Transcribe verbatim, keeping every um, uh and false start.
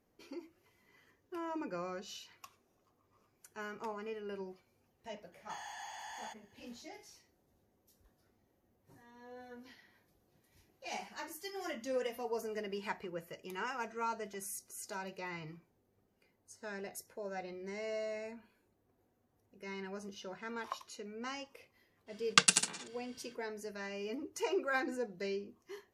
Oh my gosh. Um, oh, I need a little paper cup so I can pinch it. Um, yeah, I just didn't want to do it if I wasn't going to be happy with it, you know. I'd rather just start again. So let's pour that in there. Again, I wasn't sure how much to make. I did twenty grams of A and ten grams of B.